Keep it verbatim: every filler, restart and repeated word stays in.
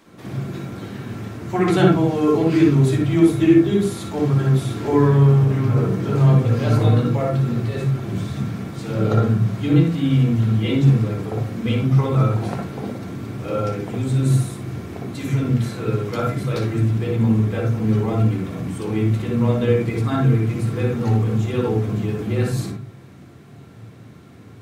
For example, uh, on Windows, it uses DirectX components, or uh, you have another? That's not a part of the test tools. So Unity, the engine, like the main product, uh, uses different uh, graphics libraries depending on the platform you're running it on. So it can run DirectX nine, DirectX eleven, OpenGL, OpenGL E S.